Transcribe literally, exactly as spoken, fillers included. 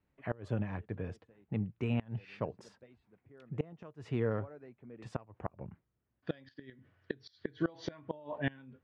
Arizona activist named Dan Schultz. Dan Schultz is here to solve a problem. Thanks, Steve. It's it's real simple, and